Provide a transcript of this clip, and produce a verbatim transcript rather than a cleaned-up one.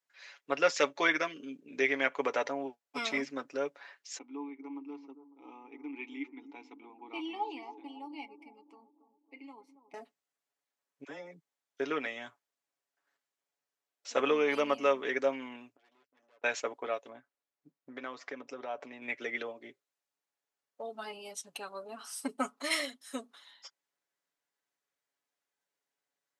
मतलब सबको एकदम देखिए मैं आपको बताता हूँ वो हुँ। चीज़ मतलब सब लोग एकदम मतलब सब अ, एकदम रिलीफ़ मिलता है सब लोगों को रात में पिल्लो उस ही चीज़ है, से। पिल्लो कह रही थी मैं तो। पिल्लो हो सकता है। नहीं, पिलो नहीं है। सब लोग एकदम नहीं। मतलब एकदम रिलीफ़ मिल जाता है सबको रात में। बिना उसके मतलब रात नहीं निकलेगी लोगों की। ओ भाई! ऐसा क्या हो गया?